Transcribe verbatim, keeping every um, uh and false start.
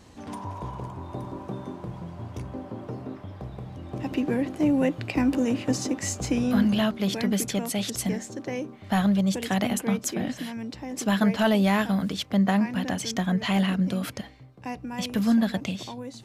Happy birthday, Whit. Can't believe you're sixteen. Unglaublich, du bist jetzt sechzehn. Waren wir nicht gerade erst noch zwölf? Es waren tolle Jahre und ich bin dankbar, dass ich daran teilhaben durfte. Ich bewundere dich.